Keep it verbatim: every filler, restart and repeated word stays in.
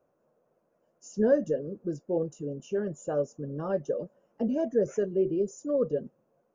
Snowdon was born to insurance salesman Nigel and hairdresser Lydia Snawdon.